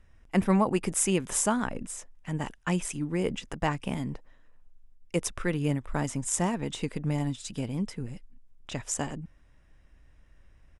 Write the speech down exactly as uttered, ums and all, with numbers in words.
And from what we could see of the sides, and that icy ridge at the back end, it's a pretty enterprising savage who could manage to get into it, Jeff said.